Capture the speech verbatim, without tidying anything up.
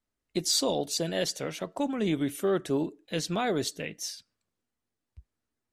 Its salts and esters are commonly referred to as myristates.